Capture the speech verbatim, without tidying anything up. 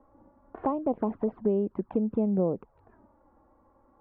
Find the fastest way to Kim Tian Road.